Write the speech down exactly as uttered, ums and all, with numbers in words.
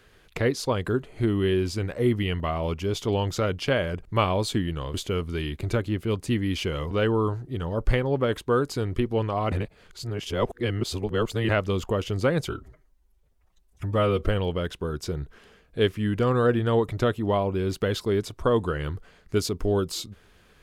Kate Slankert, who is an avian biologist, alongside Chad Miles, who you know, host of the Kentucky Afield T V show. They were, you know, our panel of experts and people in the audience in the show, and they have those questions answered by the panel of experts. And if you don't already know what Kentucky Wild is, basically it's a program that supports